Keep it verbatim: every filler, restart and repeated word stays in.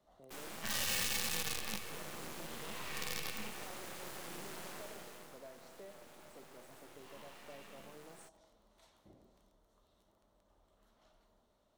題して説教させていただきたいと思います。